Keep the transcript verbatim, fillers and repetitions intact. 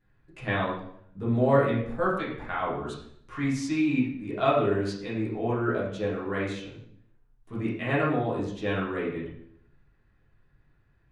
count, the more imperfect powers precede the others in the order of generation. For the animal is generated